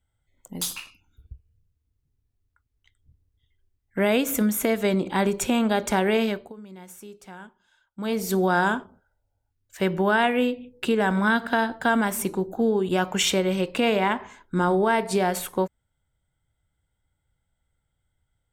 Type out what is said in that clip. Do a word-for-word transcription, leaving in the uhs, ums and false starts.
Rais Museveni alitenga tarehe kumi na sita mwezi wa Februari kila mwaka kama sikukuu ya kusherehekea mauaji ya Askofu